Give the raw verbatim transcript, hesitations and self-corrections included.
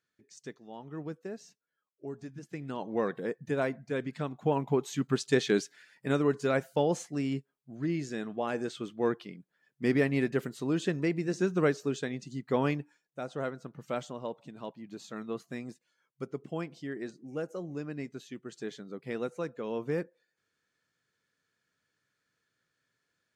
stick longer with this, or did this thing not work? Did I did I become quote unquote superstitious? In other words, did I falsely reason why this was working? Maybe I need a different solution. Maybe this is the right solution. I need to keep going. That's where having some professional help can help you discern those things. But the point here is, let's eliminate the superstitions, okay? Let's let go of it.